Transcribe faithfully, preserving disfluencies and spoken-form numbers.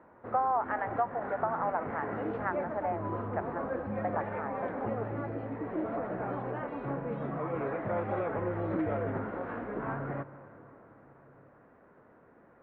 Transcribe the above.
ก็อันนั้นก็คงจะต้องเอาหลักฐานที่ทางนักแสดงกับทางไปหลักฐาน